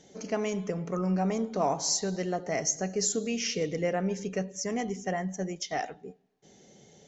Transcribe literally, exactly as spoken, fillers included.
praticamente un prolungamento osseo della testa che subisce delle ramificazioni a differenza dei cervi.